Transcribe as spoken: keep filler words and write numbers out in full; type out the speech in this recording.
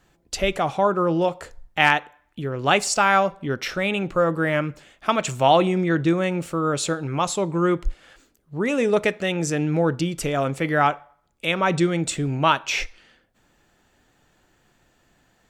take a harder look at your lifestyle, your training program, how much volume you're doing for a certain muscle group. Really look at things in more detail and figure out, am I doing too much?